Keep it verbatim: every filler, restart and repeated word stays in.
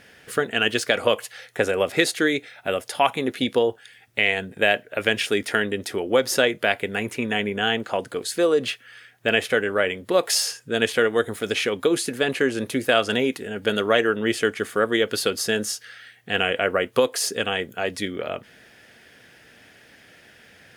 different. And I just got hooked because I love history. I love talking to people. And that eventually turned into a website back in nineteen ninety-nine called Ghost Village. Then I started writing books. Then I started working for the show Ghost Adventures in two thousand eight. And I've been the writer and researcher for every episode since. And I, I write books and I, I do... Uh,